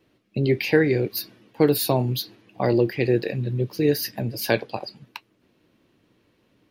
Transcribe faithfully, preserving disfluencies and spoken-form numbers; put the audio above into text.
In eukaryotes, proteasomes are located in the nucleus and the cytoplasm.